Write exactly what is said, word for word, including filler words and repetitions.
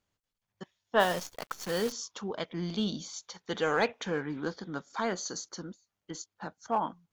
the first access to at least the directory within the file systems is performed.